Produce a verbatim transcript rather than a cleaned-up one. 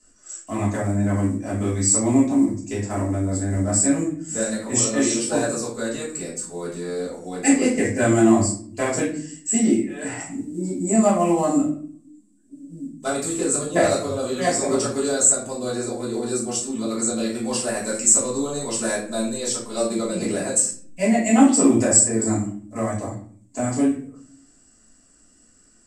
Annak ellenére, hogy ebből visszavonultam, két-három rendezvényről beszélünk. De ennek a koronavírus lehet az oka egyébként, hogy... hogy... Egy, egyértelműen az. Tehát, hogy figyelj, nyilvánvalóan... Bármit úgy kérdezem, hogy nyilván a koronavírus az oka, csak hogy olyan szempontból, hogy ez, hogy, hogy ez most úgy vannak az emberek, hogy most lehetett kiszabadulni, most lehet menni, és akkor addig, ameddig lehet. Én, én abszolút ezt érzem rajta. Tehát, hogy